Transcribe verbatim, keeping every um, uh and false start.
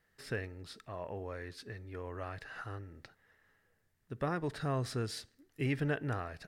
things are always in your right hand. The Bible tells us, even at night